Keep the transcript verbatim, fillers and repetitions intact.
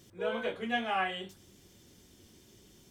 เรื่องมันเกิดขึ้นยังไง